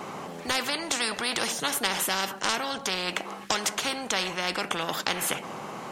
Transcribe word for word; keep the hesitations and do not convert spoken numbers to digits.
Na i fynd rhywbryd wythnos nesaf ar ôl deg ond cyn deuddeg o'r gloch yn sip.